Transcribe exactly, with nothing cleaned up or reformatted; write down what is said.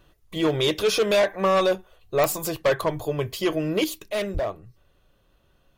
Biometrische Merkmale lassen sich bei Kompromittierung nicht ändern.